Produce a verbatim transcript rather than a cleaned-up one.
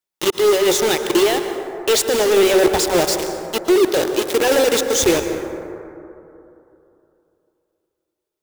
y tú eres una cría, esto no debería haber pasado así. Y punto, y final de la discusión.